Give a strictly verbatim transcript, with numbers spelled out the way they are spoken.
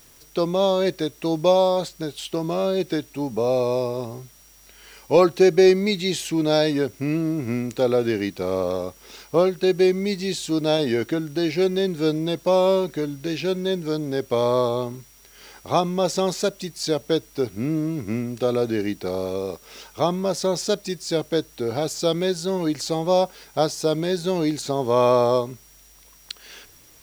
Thomas était tout bas, Thomas était tout bas. Oltebe midi sounaille, hum, hum, t'as la derita. Oltebe midi sounaille, que le déjeuner ne venait pas, que le déjeuner ne venait pas. Ramassant sa petite serpette, hum, hum, t'as la derita. Ramassant sa petite serpette, à sa maison il s'en va, à sa maison il s'en va.